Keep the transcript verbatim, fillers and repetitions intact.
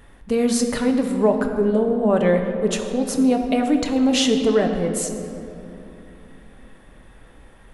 There's a kind of rock below water which holds me up every time I shoot the rapids.